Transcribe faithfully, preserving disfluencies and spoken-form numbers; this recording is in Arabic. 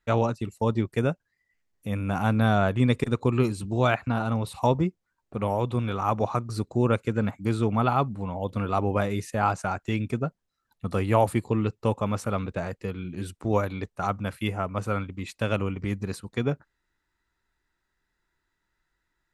وقتي الفاضي وكده، ان انا لينا كده كل اسبوع احنا انا واصحابي بنقعدوا نلعبوا حجز كورة كده، نحجزوا ملعب ونقعدوا نلعبوا بقى ايه ساعة ساعتين كده، نضيعوا فيه كل الطاقة مثلا بتاعت الأسبوع اللي اتعبنا فيها، مثلا اللي بيشتغل واللي بيدرس وكده.